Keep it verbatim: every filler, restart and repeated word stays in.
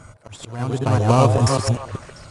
are surrounded by love and support.